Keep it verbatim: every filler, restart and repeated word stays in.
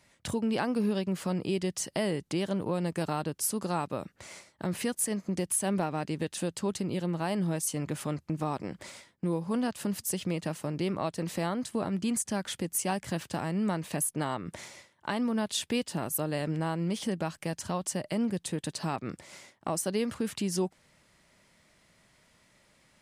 trugen die Angehörigen von Edith L. deren Urne gerade zu Grabe. Am vierzehnten Dezember war die Witwe tot in ihrem Reihenhäuschen gefunden worden. Nur hundertfünfzig Meter von dem Ort entfernt, wo am Dienstag Spezialkräfte einen Mann festnahmen. Ein Monat später soll er im nahen Michelbach Gertraute N. getötet haben. Außerdem prüft die so